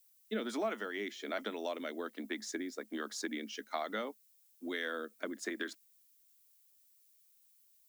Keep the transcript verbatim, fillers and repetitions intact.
you know, there's a lot of variation. I've done a lot of my work in big cities like New York City and Chicago, where I would say there's